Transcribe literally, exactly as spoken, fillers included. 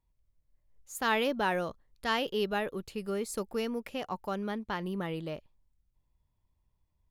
চাৰে বাৰ তাই এইবাৰ উঠি গৈ চকুৱে মুখে অকনমান পানী মাৰিলে